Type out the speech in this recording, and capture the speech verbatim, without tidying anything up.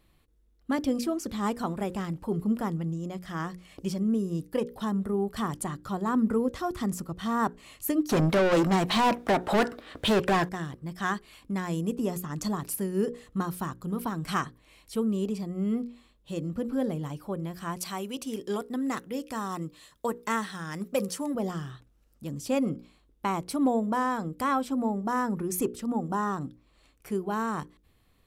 มาถึงช่วงสุดท้ายของรายการภูมิคุ้มกันวันนี้นะคะดิฉันมีเกร็ดความรู้ค่ะจากคอลัมน์รู้เท่าทันสุขภาพซึ่งเขียนโดยนายแพทย์ประพจน์เพตรากาศนะคะในนิตยสารฉลาดซื้อมาฝากคุณผู้ฟังค่ะช่วงนี้ดิฉันเห็นเพื่อนๆหลายๆคนนะคะใช้วิธีลดน้ำหนักด้วยการอดอาหารเป็นช่วงเวลาอย่างเช่นแปดชั่วโมงบ้างเก้าชั่วโมงบ้างหรือสิบชั่วโมงบ้างคือว่า